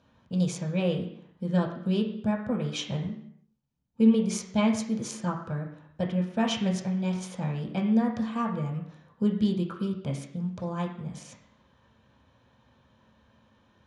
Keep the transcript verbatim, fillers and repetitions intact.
In Israel, without great preparation, we may dispense with the supper, but refreshments are necessary, and not to have them would be the greatest impoliteness.